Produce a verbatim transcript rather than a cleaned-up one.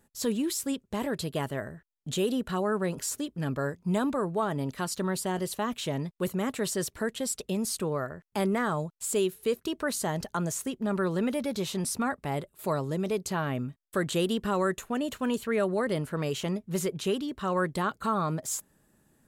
so you sleep better together. J D Power ranks Sleep Number number one in customer satisfaction with mattresses purchased in-store. And now, save fifty percent on the Sleep Number Limited Edition Smart Bed for a limited time. For J D Power twenty twenty-three award information, visit j d power dot com.